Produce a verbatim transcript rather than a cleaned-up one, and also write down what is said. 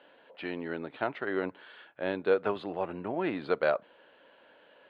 junior in the country, and and uh, there was a lot of noise about